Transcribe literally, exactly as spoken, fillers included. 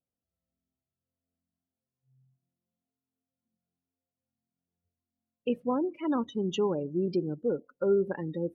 If one cannot enjoy reading a book over and over